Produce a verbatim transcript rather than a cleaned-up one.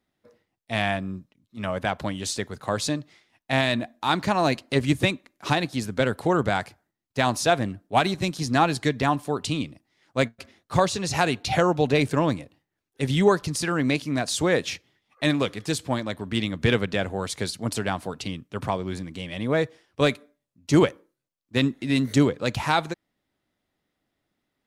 And, you know, at that point, you just stick with Carson. And I'm kind of like, if you think Heinicke is the better quarterback down seven, why do you think he's not as good down fourteen? Like, Carson has had a terrible day throwing it. If you are considering making that switch, and look, at this point, like, we're beating a bit of a dead horse because once they're down fourteen, they're probably losing the game anyway. But, like, do it. Then, then do it. Like, have the